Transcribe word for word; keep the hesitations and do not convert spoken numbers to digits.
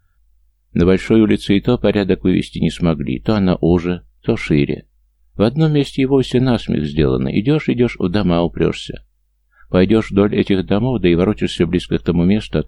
На большой улице и то порядок вывести не смогли, то она уже, то шире. В одном месте и вовсе насмех сделано, идешь, идешь, в дома упрешься. Пойдешь вдоль этих домов, да и воротишься близко к тому месту,